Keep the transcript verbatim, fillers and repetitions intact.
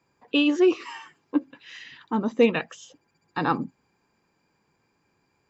easy. I'm a phoenix, and I'm